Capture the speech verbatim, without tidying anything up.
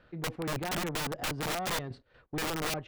Before you got here, but as an audience, we want to watch